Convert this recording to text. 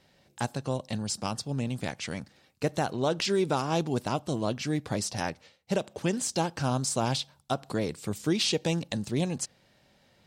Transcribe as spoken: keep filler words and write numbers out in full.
ethical, and responsible manufacturing. Get that luxury vibe without the luxury price tag. Hit up quince.com slash upgrade for free shipping and three hundred...